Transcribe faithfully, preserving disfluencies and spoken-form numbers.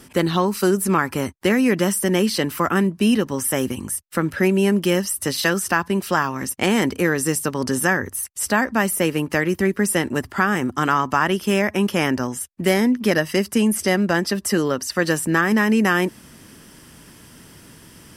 then Whole Foods Market. They're your destination for unbeatable savings. From premium gifts to show-stopping flowers and irresistible desserts. Start by saving thirty-three percent with Prime on all body care and candles. Then get a fifteen stem bunch of tulips for just nine ninety-nine.